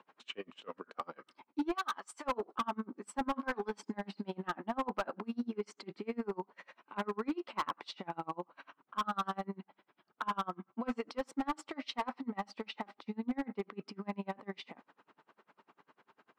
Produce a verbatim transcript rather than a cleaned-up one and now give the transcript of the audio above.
changed over time. Yeah, so um, some of our listeners may not know, but we used to do a recap show on, um, was it just MasterChef and MasterChef Junior, or did we do any other show?